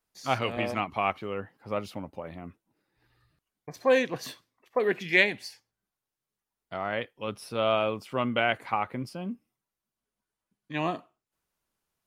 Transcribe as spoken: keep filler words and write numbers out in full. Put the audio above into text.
I hope uh, he's not popular because I just want to play him. Let's play. Let's, let's play Richie James. All right, let's uh, let's run back Hawkinson. You know what?